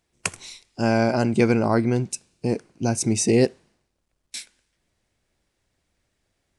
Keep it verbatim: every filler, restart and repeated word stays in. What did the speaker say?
uh, and give it an argument, it lets me see it.